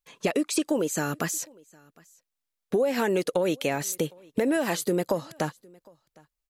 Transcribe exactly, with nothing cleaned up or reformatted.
ja yksi kumisaapas. Puehan nyt oikeasti, me myöhästymme kohta.